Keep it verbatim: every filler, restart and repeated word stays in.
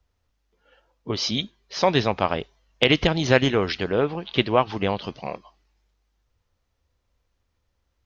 Aussi, sans désemparer, elle éternisa l'éloge de l'œuvre qu'Édouard voulait entreprendre.